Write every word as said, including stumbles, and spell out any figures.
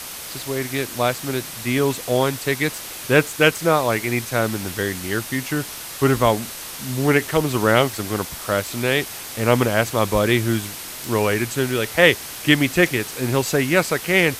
It's just a way to get last minute deals on tickets. That's that's not like any time in the very near future. But if I, when it comes around, because I'm going to procrastinate, and I'm going to ask my buddy who's related to him, be like, hey, give me tickets. And he'll say, yes, I can.